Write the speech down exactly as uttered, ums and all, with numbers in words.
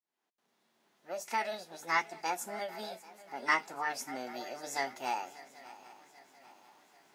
Wrist Cutters was not the best movie, but not the worst movie. It was okay.